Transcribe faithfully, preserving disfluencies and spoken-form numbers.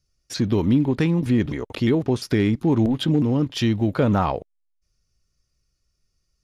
Esse domingo tem um vídeo que eu postei por último no antigo canal.